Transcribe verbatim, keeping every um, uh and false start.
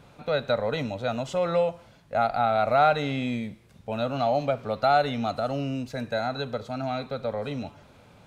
de terrorismo, o sea, no solo a, a agarrar y poner una bomba, explotar y matar un centenar de personas en un acto de terrorismo.